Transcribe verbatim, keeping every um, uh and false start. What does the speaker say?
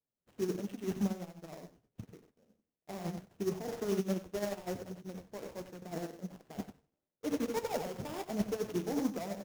to introduce Marianne and to hopefully make their life and to make horticulture better in that sense. If people don't like that, and if there are people who don't